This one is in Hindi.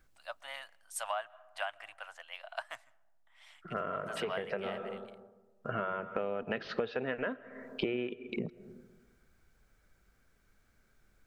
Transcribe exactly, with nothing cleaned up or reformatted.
तो अपने सवाल जानकर ही पता चलेगा। हाँ ठीक है, चलो। है मेरे लिए। हाँ तो नेक्स्ट क्वेश्चन है ना कि